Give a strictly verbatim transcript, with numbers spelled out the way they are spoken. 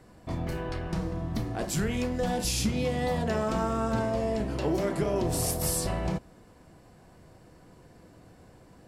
I dreamed that she and I were ghosts.